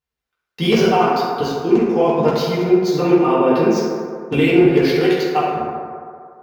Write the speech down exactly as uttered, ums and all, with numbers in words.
Diese Art des unkooperativen Zusammenarbeitens lehnen wir strikt ab.